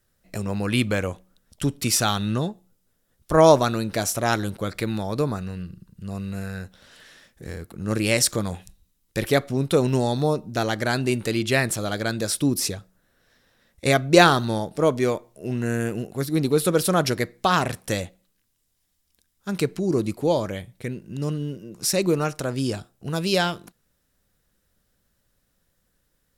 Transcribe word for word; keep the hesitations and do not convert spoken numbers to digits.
è un uomo libero, tutti sanno, provano a incastrarlo in qualche modo, ma non, non, eh, non riescono, perché appunto è un uomo dalla grande intelligenza, dalla grande astuzia. E abbiamo proprio un, un quindi questo personaggio che parte anche puro di cuore, che non segue un'altra via, una via